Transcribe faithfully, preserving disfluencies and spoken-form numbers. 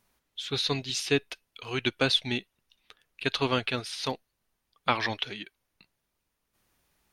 soixante-dix-sept rue de Passemé, quatre-vingt-quinze, cent, Argenteuil